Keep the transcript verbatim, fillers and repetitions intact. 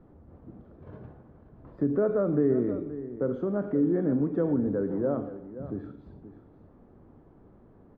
Se tratan de personas que viven en mucha vulnerabilidad.